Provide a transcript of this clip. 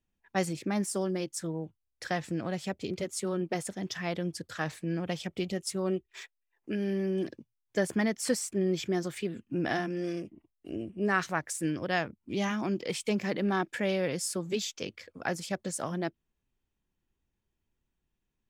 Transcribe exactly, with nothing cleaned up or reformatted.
weiß nicht, meinen Soulmate zu treffen oder ich habe die Intention, bessere Entscheidungen zu treffen oder ich habe die Intention, hm, dass meine Zysten nicht mehr so viel, ähm, nachwachsen oder ja, und ich denke halt immer, Prayer ist so wichtig. Also, ich habe das auch in der